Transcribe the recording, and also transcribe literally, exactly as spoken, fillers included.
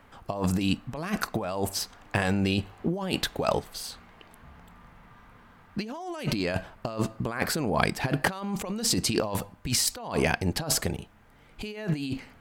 of the black Guelphs and the white Guelphs. The whole idea of blacks and whites had come from the city of Pistoia in Tuscany. Here the